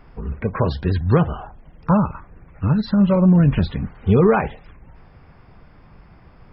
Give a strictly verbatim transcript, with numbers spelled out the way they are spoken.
The Crosbys' brother. Ah, that sounds rather more interesting. You're right.